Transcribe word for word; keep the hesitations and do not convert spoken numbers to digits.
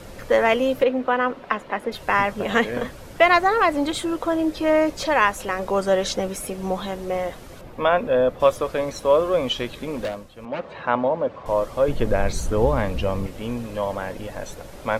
ولی فکر میکنم از پسش بر بیایم. به نظرم از اینجا شروع کنیم که چرا اصلا گزارش نویسی مهمه. من پاسخ این سوال رو این شکلی میدم که ما تمام کارهایی که در سئو انجام میدیم نامرئی هستن. من